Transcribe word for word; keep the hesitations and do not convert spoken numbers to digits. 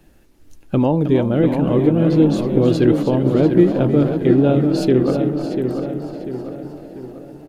Among the American organizers was Reform Rabbi Abba Hillel Silver.